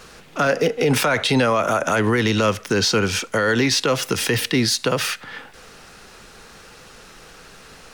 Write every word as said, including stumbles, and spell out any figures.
Uh, in fact, you know, I, I really loved the sort of early stuff, the fifties stuff.